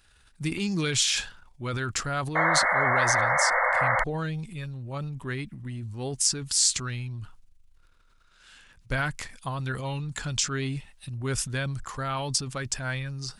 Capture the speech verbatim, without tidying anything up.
The English, whether travelers or residents, came pouring in one great revulsive stream. Back on their own country, and with them crowds of Italians